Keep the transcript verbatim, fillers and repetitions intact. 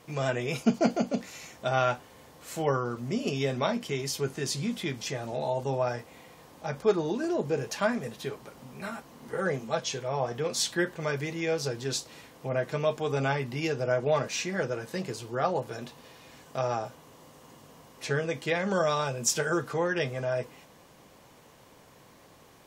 money. uh, for me, in my case, with this YouTube channel, although I, I put a little bit of time into it, but not very much at all. I don't script my videos. I just, when I come up with an idea that I want to share that I think is relevant, uh, turn the camera on and start recording, and I